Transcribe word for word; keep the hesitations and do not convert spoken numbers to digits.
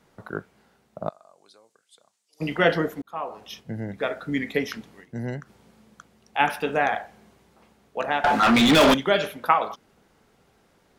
uh, was over. So when you graduate from college, mm-hmm. you got a communication degree. Mm-hmm. After that, what happened? I mean, you know, when you graduate from college,